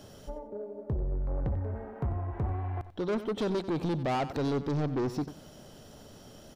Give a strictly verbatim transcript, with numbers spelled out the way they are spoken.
तो दोस्तों चलिए क्विकली बात कर लेते हैं बेसिक